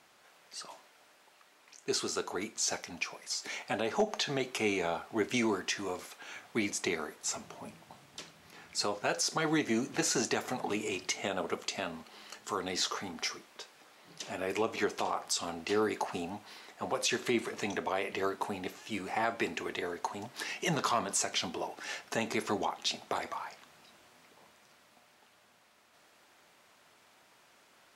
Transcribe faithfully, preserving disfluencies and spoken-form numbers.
So this was a great second choice. And I hope to make a uh, review or two of Reed's Dairy at some point. So that's my review. This is definitely a ten out of ten for an ice cream treat. And I'd love your thoughts on Dairy Queen. And what's your favorite thing to buy at Dairy Queen if you have been to a Dairy Queen in the comments section below. Thank you for watching. Bye-bye.